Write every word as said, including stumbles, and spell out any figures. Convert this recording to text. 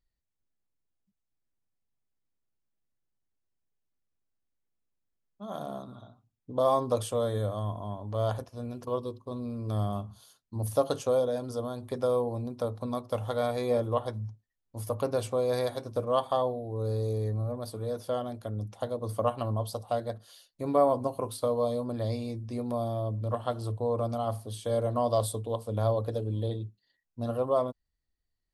آه بقى عندك شوية اه اه بقى حتة ان انت برضه تكون آه مفتقد شوية لأيام زمان كده، وان انت تكون اكتر حاجة هي الواحد مفتقدها شوية هي حتة الراحة ومن غير مسؤوليات. فعلا كانت حاجة بتفرحنا من أبسط حاجة. يوم بقى ما بنخرج سوا، يوم العيد، يوم ما بنروح حجز كورة، نلعب في الشارع، نقعد على السطوح في الهوا كده بالليل من غير بقى